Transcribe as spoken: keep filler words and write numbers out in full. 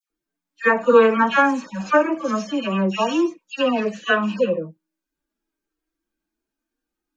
La cruel matanza fue reconocida en el país y en el extranjero.